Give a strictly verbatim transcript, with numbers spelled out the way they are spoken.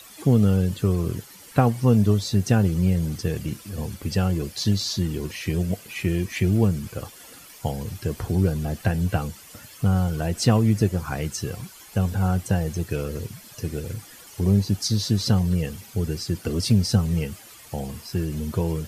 父呢，就大部分都是家里面这里哦比较有知识、有学问、学学问的哦的仆人来担当，那来教育这个孩子，让他在这个这个无论是知识上面或者是德性上面哦是能够